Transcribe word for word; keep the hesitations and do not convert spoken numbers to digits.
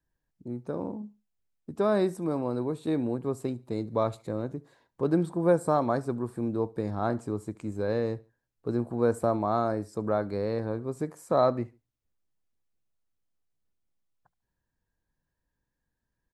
Então, então é isso, meu mano. Eu gostei muito, você entende bastante. Podemos conversar mais sobre o filme do Oppenheimer, se você quiser. Podemos conversar mais sobre a guerra, e você que sabe.